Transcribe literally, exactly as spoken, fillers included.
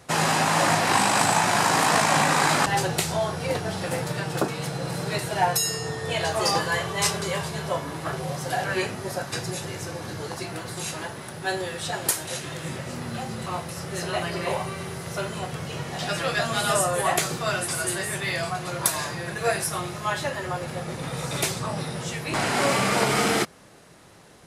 Nej, men åh, det är det första jag vet. Jag tror det är sådär hela tiden. Nej, nej, men jag tycker inte om och sådär. Det är inte så att jag tycker det är så roligt och det tycker jag inte fortfarande. Men nu känner jag att det är så lätt att gå. Som helt jag tror att man har svårt att föreställa sig hur det är om man går med. Det var ju som man känner när man är tjugo.